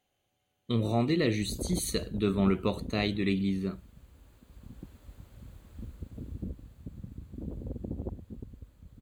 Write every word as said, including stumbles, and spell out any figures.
On rendait la justice devant le portail de l'église.